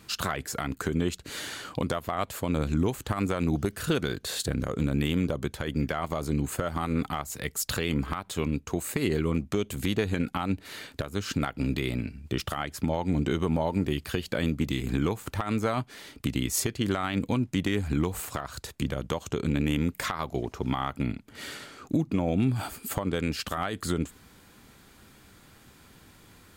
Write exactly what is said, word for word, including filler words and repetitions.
Streiks ankündigt. Und da ward von der Lufthansa nu bekriddelt. Denn der Unternehmen, da beteiligen da war sie nu verhan, as extrem hat und to fehl und bürt wiederhin an, da sie schnacken den. Die Streiks morgen und übermorgen, die kriegt ein bi die Lufthansa, bi die Cityline und bi die Luftfracht, bi der Tochterunternehmen Cargo to magen. Utnom von den Streik sind